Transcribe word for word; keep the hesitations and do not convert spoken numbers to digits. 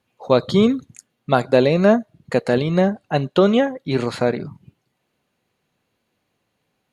Joaquín, Magdalena, Catalina, Antonia y Rosario.